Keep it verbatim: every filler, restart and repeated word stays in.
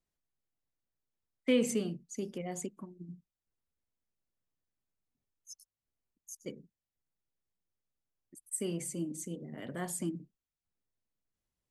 Sí, sí, sí, queda así como... Sí, sí, sí, sí, la verdad sí.